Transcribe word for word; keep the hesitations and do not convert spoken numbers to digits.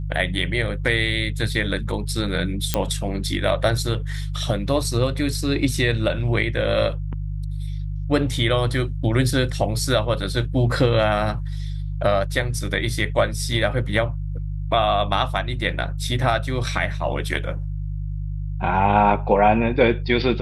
哎，也没有被这些人工智能所冲击到，但是很多时候就是一些人为的问题咯，就无论是同事啊，或者是顾客啊，呃，这样子的一些关系啊，会比较呃麻烦一点的，其他就还好，我觉得。啊，果然呢，这就是